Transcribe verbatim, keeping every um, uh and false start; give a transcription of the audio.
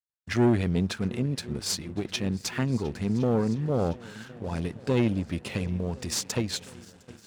drew him into an intimacy which entangled him more and more, while it daily became more distasteful.